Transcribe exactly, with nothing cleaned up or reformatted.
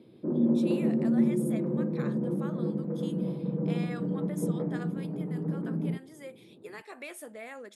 Um dia ela recebe uma carta falando que, eh, uma pessoa estava entendendo o que ela estava querendo dizer. E na cabeça dela,